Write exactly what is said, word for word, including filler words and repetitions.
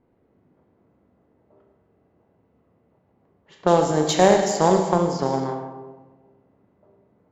Что означает сон Фанзона?